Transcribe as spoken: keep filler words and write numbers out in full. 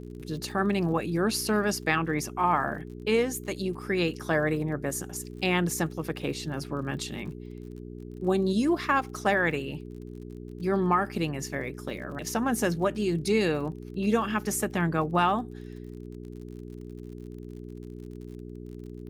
determining what your service boundaries are is that you create clarity in your business and simplification, as we're mentioning. When you have clarity, your marketing is very clear. If someone says, what do you do? You don't have to sit there and go, well,